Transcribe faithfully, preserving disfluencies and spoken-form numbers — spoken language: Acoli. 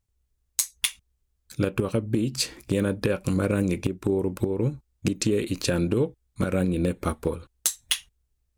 Latuke abic gin adek ma rangigi buruburu gitye i canduk ma rangine papol.